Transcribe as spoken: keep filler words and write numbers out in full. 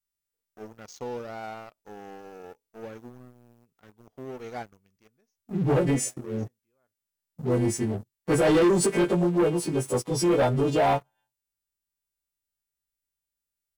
o una soda o, o algún algún jugo vegano, ¿me entiendes? Buenísimo. Buenísimo. Pues ahí hay un secreto muy bueno si le estás considerando ya